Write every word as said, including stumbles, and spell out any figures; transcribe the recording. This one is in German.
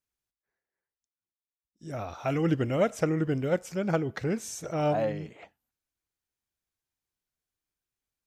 Ja, hallo liebe Nerds, hallo liebe Nerdsinnen, hallo Chris. Ähm, Hi.